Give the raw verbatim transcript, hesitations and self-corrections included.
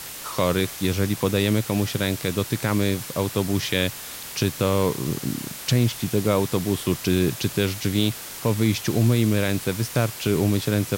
chorych, jeżeli podajemy komuś rękę, dotykamy w autobusie, czy to części tego autobusu, czy, czy też drzwi, po wyjściu umyjmy ręce. Wystarczy umyć ręce